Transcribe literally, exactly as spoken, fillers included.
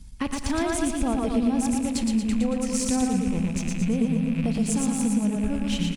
At times he thought that he must return towards the starting point, then that he saw someone approaching.